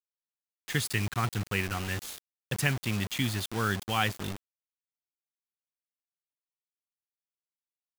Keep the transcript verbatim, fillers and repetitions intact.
Tristan contemplated on this, attempting to choose his words wisely.